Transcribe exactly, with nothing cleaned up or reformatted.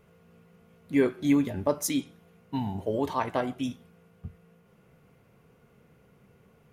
若要人不知，唔好太低 B